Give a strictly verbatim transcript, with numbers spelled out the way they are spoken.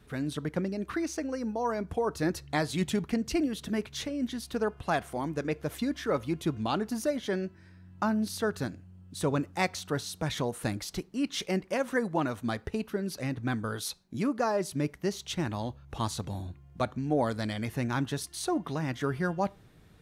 Friends are becoming increasingly more important as YouTube continues to make changes to their platform that make the future of YouTube monetization uncertain. So an extra special thanks to each and every one of my patrons and members. You guys make this channel possible. But more than anything, I'm just so glad you're here watching.